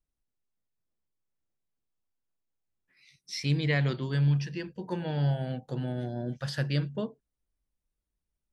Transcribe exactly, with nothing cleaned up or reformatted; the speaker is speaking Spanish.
Sí, mira, lo tuve mucho tiempo como, como un pasatiempo.